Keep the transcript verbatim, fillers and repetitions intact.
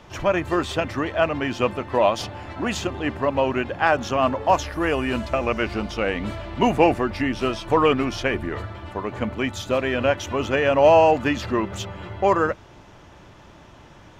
twenty-first century Enemies of the Cross recently promoted ads on Australian television saying, "Move over, Jesus, for a new Savior." For a complete study and expose on all these groups, order